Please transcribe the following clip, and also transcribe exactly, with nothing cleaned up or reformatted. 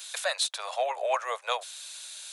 Offense to the whole order of no.